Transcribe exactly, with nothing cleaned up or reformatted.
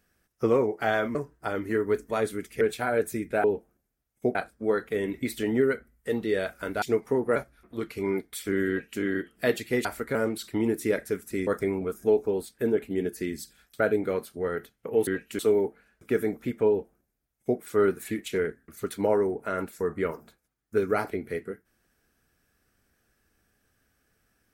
Hello, um, I'm here with Blytheswood Care, a charity that will work in Eastern Europe, India and national program, looking to do education, Africans, community activity, working with locals in their communities, spreading God's word, but also do so giving people hope for the future, for tomorrow and for beyond. The wrapping paper.